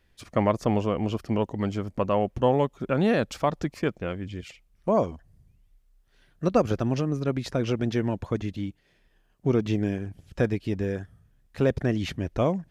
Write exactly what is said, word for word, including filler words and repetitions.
Końcówka marca, może, może w tym roku będzie wypadało prolog, a nie, czwartego kwietnia, widzisz. Wow. No dobrze, to możemy zrobić tak, że będziemy obchodzili urodziny wtedy, kiedy klepnęliśmy to,